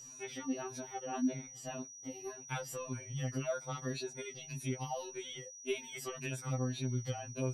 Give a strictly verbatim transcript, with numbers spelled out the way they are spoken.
Sure, we also have it on there, so there you go. Absolutely. Yeah, go to our collaborations page. You can see all the eighty sort of business collaboration we've done. Those